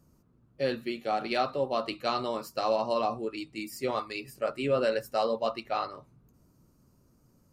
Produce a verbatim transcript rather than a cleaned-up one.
El Vicariato Vaticano está bajo la jurisdicción administrativa del Estado Vaticano.